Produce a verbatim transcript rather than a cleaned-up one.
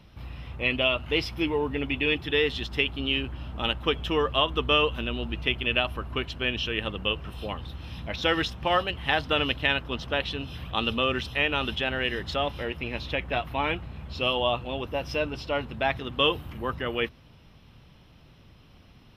And uh, basically what we're going to be doing today is just taking you on a quick tour of the boat, and then we'll be taking it out for a quick spin and show you how the boat performs. Our service department has done a mechanical inspection on the motors and on the generator itself. Everything has checked out fine. So uh, well, with that said, let's start at the back of the boat and work our way